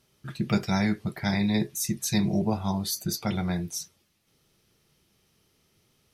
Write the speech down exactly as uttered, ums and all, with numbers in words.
Die Partei über keine Sitze im Oberhaus des Parlaments.